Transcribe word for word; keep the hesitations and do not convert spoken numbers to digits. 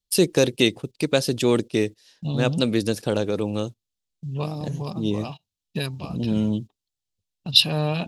से करके खुद के पैसे जोड़ के मैं हम्म। अपना बिजनेस खड़ा करूंगा। वाह वाह ये। वाह, क्या बात है। हम्म। अच्छा,